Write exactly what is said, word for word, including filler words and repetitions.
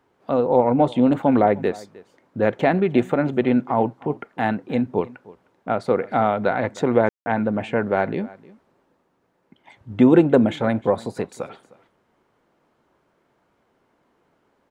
uh, almost uniform like this. There can be difference between output and input, uh, sorry, uh, the actual value and the measured value during the measuring process itself.